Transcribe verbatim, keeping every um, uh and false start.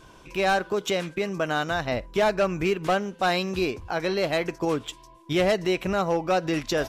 KKR को champion बनाना है। क्या गंभीर बन पाएंगे अगले हेड कोच? यह देखना होगा दिलचस्प।